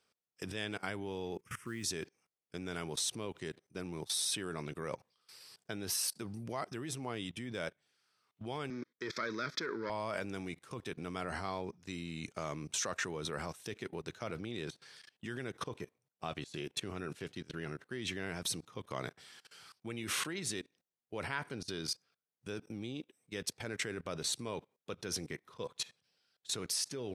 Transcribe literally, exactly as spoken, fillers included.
Then I will freeze it, and then I will smoke it. Then we'll sear it on the grill. And this the why, the reason why you do that, one, if I left it raw and then we cooked it, no matter how the um, structure was or how thick it, what the cut of meat is, you're going to cook it. Obviously, at two fifty to three hundred degrees, you're going to have some cook on it. When you freeze it, what happens is the meat gets penetrated by the smoke, but doesn't get cooked. So it's still